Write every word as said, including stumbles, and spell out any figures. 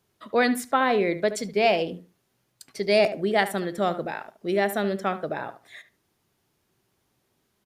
or inspired. But today, today we got something to talk about. We got something to talk about.